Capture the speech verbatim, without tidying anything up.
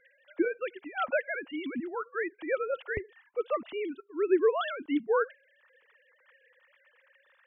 good. Like, if you have that kind of team and you work great together, that's great. But some teams really rely on deep work.